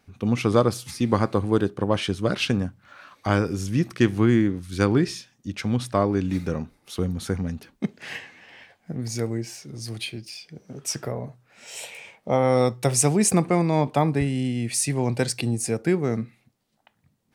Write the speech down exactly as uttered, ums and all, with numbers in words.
Тому що зараз всі багато говорять про ваші звершення, а звідки ви взялись і чому стали лідером в своєму сегменті? Взялись, звучить цікаво. Та взялись, напевно, там, де і всі волонтерські ініціативи.